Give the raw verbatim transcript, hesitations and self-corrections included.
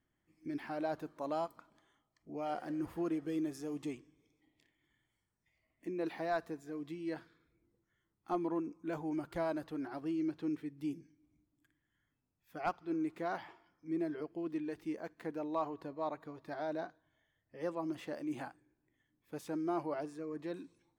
من حالات الطلاق والنفور بين الزوجين. إن الحياة الزوجية أمر له مكانة عظيمة في الدين، فعقد النكاح من العقود التي أكد الله تبارك وتعالى عظم شأنها، فسماه عز وجل